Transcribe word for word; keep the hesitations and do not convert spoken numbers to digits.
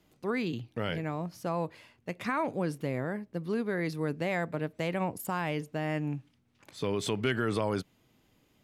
three, right. you know. So the count was there. The blueberries were there, but if they don't size, then... So so bigger is always...